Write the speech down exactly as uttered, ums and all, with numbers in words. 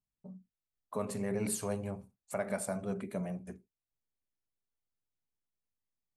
Conciliar el sueño, fracasando épicamente.